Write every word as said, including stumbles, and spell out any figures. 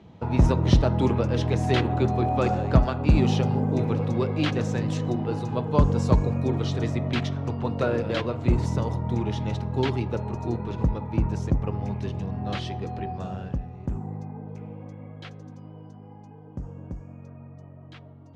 A visão que está turva a esquecer o que foi feito. Calma aí, eu chamo Uber, tua ida sem desculpas. Uma volta só com curvas, três e picos no ponteiro. Ela vive, são rupturas nesta corrida por culpas. Numa vida sem permutas, nenhum de nós chega primeiro.